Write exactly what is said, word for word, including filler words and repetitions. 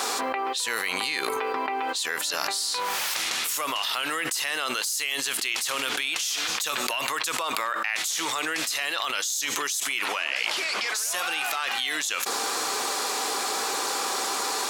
Serving you serves us. From one hundred ten on the sands of Daytona Beach to bumper to bumper at two hundred ten on a super speedway. Can't get seventy-five years of